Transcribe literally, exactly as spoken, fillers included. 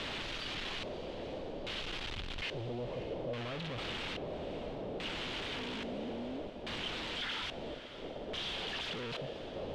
Тяжело как-то поймать бы. Что это?